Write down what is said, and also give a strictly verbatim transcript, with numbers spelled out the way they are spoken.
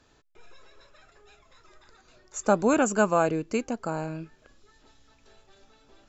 с тобой разговариваю ты такая